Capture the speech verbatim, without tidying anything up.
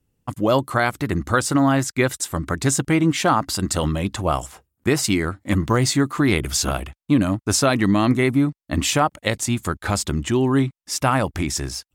Well-crafted and personalized gifts from participating shops until May twelfth. This year, embrace your creative side. You know, the side your mom gave you. And shop Etsy for custom jewelry, style pieces,